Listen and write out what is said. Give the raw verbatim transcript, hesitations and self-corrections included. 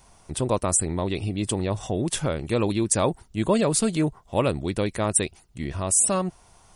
中國達成貿易協議仲有好長嘅路要走，如果有需要，可能會對價值餘下三